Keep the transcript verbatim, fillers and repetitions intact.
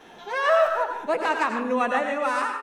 เฮ้ยกากามันนัวได้ไหมวะ